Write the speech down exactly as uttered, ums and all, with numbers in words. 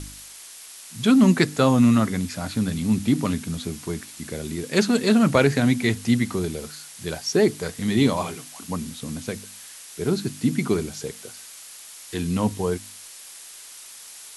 Yo nunca he estado en una organización de ningún tipo en el que no se puede criticar al líder. Eso, eso me parece a mí que es típico de, los, de las sectas. Y me digo, oh, los mormones no son una secta. Pero eso es típico de las sectas. El no poder